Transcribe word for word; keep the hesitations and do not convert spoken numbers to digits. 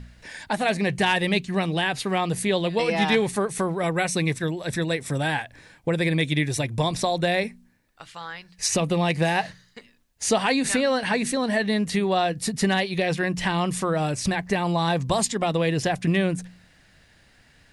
I thought I was going to die. They make you run laps around the field. Like, what would yeah. you do for for uh, wrestling if you're if you're late for that? What are they going to make you do? Just like bumps all day? A fine. Something like that. So how you no. feeling? How you feeling heading into uh, t- tonight? You guys are in town for uh, SmackDown Live. Buster, by the way, this afternoon's